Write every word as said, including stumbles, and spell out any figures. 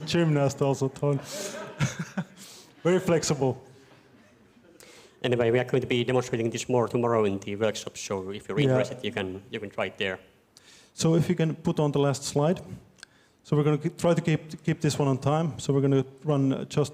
Gymnast also, Ton. Very flexible. Anyway, we are going to be demonstrating this more tomorrow in the workshop, so if you're yeah. interested, you can, you can try it there. So if you can put on the last slide. So we're going to try to keep, keep this one on time. So we're going to run just